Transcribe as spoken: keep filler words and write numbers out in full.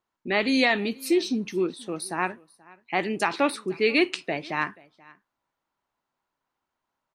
Мария мэдсэн шинжгүй суусаар харин залуус хүлээгээд л байлаа.